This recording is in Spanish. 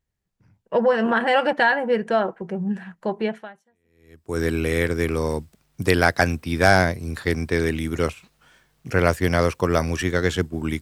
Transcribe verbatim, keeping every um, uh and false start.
O bueno, más de lo que estaba desvirtuado, porque es una copia facha. Eh, puedes leer de, lo, de la cantidad ingente de libros relacionados con la música que se publica